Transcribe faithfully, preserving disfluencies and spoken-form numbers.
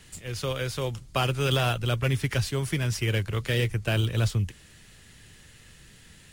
Eso, eso parte de la, de la planificación financiera. Creo que ahí es que está el, el asunto.